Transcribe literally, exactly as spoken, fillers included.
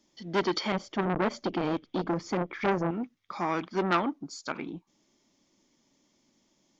did a test to investigate egocentrism called the Mountain Study.